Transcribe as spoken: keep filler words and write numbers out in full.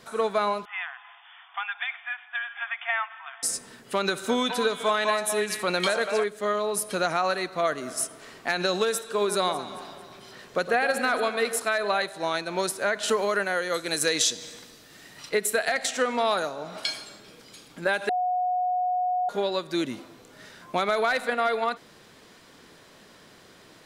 Hospital volunteers, from the big sisters to the counselors, from the food to the finances, from the medical referrals to the holiday parties, and the list goes on. But that is not what makes Chai Lifeline the most extraordinary organization. It's the extra mile that the call of duty. When my wife and I want